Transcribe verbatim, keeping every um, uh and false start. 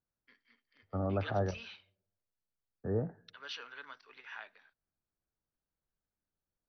انا اقول لك حاجه. المفاتيح. ايه؟ يا باشا من غير ما تقولي حاجة.